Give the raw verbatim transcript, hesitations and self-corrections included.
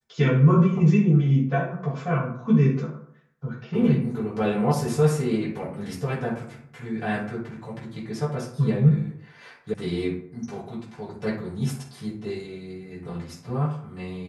qui a mobilisé les militaires pour faire un coup d'État. OK? Oui, globalement, c'est ça. C'est bon, l'histoire est un peu plus, un peu plus compliquée que ça parce qu'il y a Mhm. eu, il y a des, beaucoup de protagonistes qui étaient dans l'histoire, mais